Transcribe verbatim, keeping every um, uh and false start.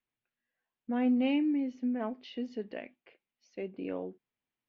“My name is Melchizedek,” said the old